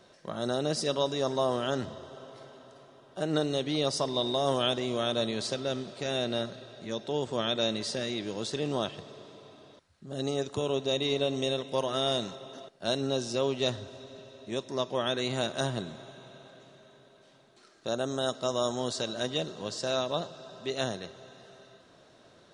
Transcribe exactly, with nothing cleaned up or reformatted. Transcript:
وعن أنس رضي الله عنه أن النبي صلى الله عليه وعلى آله وسلم كان يطوف على نسائه بغسل واحد. من يذكر دليلا من القرآن أن الزوجة يطلق عليها أهل؟ فلما قضى موسى الأجل وسار بأهله